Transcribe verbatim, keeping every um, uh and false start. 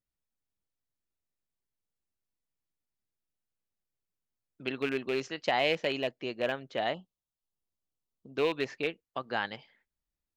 बिल्कुल बिल्कुल, इसलिए चाय सही लगती है, गरम चाय, दो बिस्किट और गाने।